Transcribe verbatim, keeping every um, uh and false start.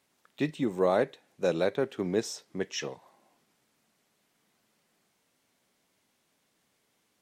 Did you write that letter to Miss Mitchell?